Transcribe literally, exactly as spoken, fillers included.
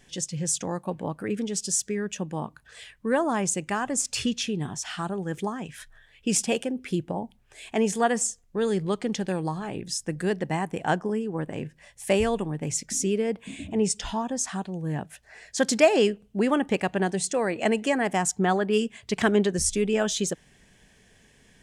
just a historical book or even just a spiritual book. Realize that God is teaching us how to live life. He's taken people and he's let us really look into their lives, the good, the bad, the ugly, where they've failed and where they succeeded. And he's taught us how to live. So today we want to pick up another story. And again, I've asked Melody to come into the studio. She's a